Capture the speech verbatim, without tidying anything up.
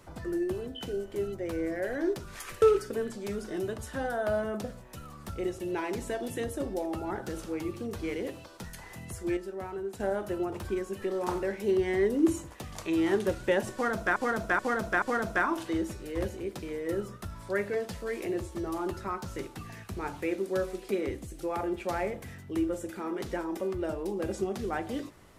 blue, pink in there. It's for them to use in the tub. It is ninety-seven cents at Walmart. That's where you can get it. Switch it around in the tub. They want the kids to feel it on their hands. And the best part about part about part about part about this is it is fragrance free and it's non-toxic. My favorite word for kids. Go out and try it. Leave us a comment down below. Let us know if you like it.